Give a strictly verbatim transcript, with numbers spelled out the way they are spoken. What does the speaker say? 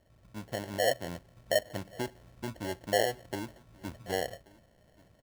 You can imagine that consists into a small space is there.